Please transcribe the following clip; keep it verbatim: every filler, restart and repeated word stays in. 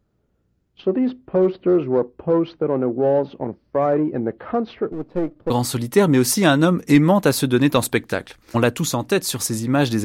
Grand solitaire, mais aussi un homme aimant à se donner en spectacle. On l'a tous en tête sur ces images des